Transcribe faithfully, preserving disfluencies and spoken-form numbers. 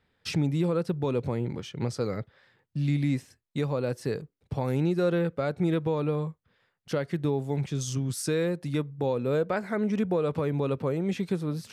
آرشمیدی یه حالت بالا پایین باشه. مثلا لیلیث یه حالت پایینی داره بعد میره بالا، ترک دوم که زوسه دیگه بالاه بعد همینجوری بالا پایین بالا پایین میشه که